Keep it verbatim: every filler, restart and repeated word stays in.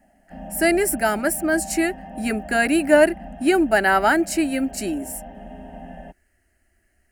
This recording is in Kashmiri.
سٲنِس گامَس منٛز چھِ یِم کٲری گر یِم بناوان چھِ یِم چیٖز۔